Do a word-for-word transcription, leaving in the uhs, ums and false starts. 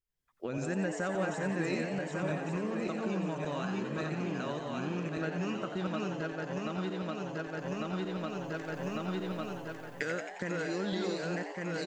ونزلنا سوا نزلنا سوا مجنون تقييم مطاعم مجنون مجنون تقييم مطاعم مجنون كان بيقول لي كان